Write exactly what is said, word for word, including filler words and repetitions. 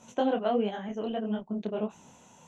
مستغرب أوي، أنا عايزة أقول لك إن أنا كنت باروح